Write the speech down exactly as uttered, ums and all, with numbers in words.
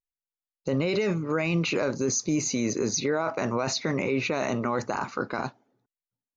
The native range of the species is Europe and western Asia and North Africa.